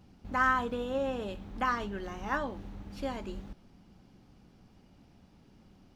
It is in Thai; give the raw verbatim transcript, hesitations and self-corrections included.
ได้เด้ได้อยู่แล้วเชื่อดิ